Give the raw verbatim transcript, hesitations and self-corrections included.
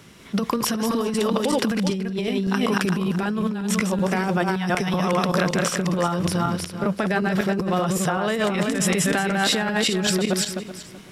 Dokonca mohlo ísť o potvrdenie, ako keby panonárskeho práva nejakého autokratického vládca. Propaganda vyreagovala stále, ale z tej staročia, či už